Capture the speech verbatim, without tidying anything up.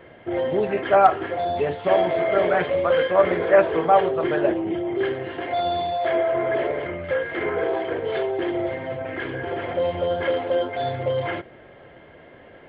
Музика е само супер нещо, магнетронно интересно, много съм бележки.